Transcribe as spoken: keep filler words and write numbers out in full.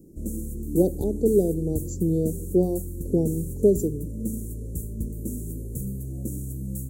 What are the landmarks near Hua Guan Crescent?